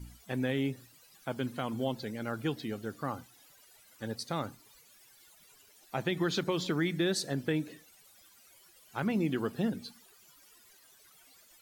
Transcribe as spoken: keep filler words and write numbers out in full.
and they have been found wanting and are guilty of their crime. And it's time. I think we're supposed to read this and think, I may need to repent.